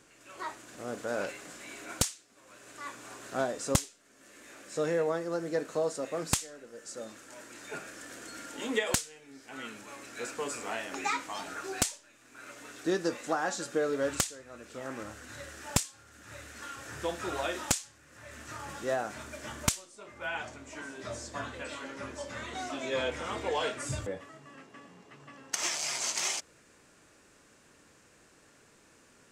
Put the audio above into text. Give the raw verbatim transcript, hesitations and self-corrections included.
I bet. Alright, so so here, why don't you let me get a close-up? I'm scared of it, so. You can get within, I mean, as close as I am, you'll be fine. Dude, the flash is barely registering on the camera. Dump the light? Yeah. Well, it's so fast, I'm sure it's hard to catch for anyways. Yeah, turn off the lights. Okay.